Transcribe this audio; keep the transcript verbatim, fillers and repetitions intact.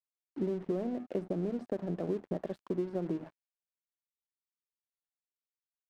L'influent és de mil setanta-vuit metres cúbics al dia.